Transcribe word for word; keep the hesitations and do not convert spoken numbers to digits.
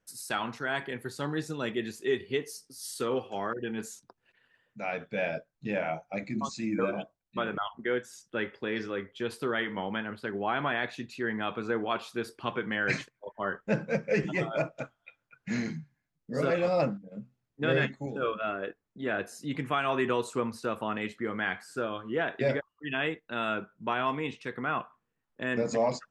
soundtrack, and for some reason, like it just it hits so hard, and it's. I bet. Yeah, I can see that. By the Mountain Goats, like plays like just the right moment. I'm just like, why am I actually tearing up as I watch this puppet marriage fall apart? yeah. Uh, right so, on, man. No, Very no, cool. So, uh, yeah, it's you can find all the Adult Swim stuff on H B O Max. So yeah, if yeah. you got a free night, uh, by all means, check them out. And that's awesome.